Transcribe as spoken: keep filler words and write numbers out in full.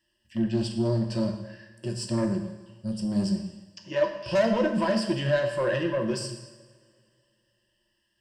If you're just willing to get started, that's amazing. Yeah, Paul, what advice would you have for any of our listeners